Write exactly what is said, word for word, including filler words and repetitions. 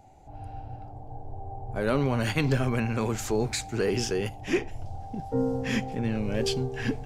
I don't want to end up in an old folks place, eh? Can you imagine?